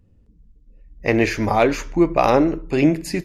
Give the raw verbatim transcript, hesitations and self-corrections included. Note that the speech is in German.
Eine Schmalspurbahn bringt sie